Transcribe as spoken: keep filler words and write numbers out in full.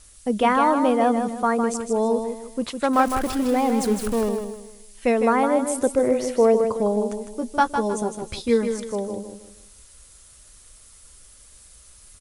A gown made of the finest wool, which from our pretty lambs was pulled, fair lined slippers for the cold, with buckles of the purest gold.